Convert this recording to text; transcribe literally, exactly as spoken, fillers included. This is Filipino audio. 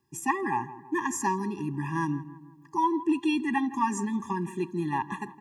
Sarah na asawa ni Abraham. Complicated ang cause ng conflict nila at